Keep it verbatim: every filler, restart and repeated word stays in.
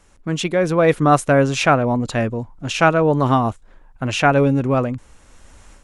When she goes away from us there is a shadow on the table, a shadow on the hearth, and a shadow in the dwelling.